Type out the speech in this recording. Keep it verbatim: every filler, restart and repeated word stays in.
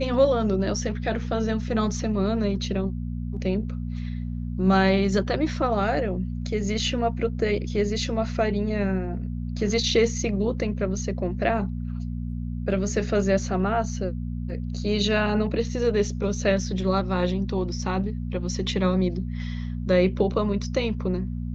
enrolando, né? Eu sempre quero fazer um final de semana e tirar um tempo. Mas até me falaram que existe uma prote... que existe uma farinha, que existe esse glúten para você comprar, para você fazer essa massa, que já não precisa desse processo de lavagem todo, sabe? Para você tirar o amido. Daí poupa muito tempo, né?